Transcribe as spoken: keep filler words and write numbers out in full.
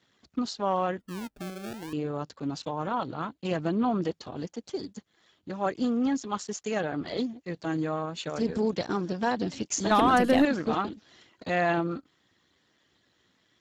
Och svar är ju att kunna svara alla, även om det tar lite tid. Jag har ingen som assisterar mig, utan jag kör det ju... borde andevärlden fixa. Ja, eller hur va? Um,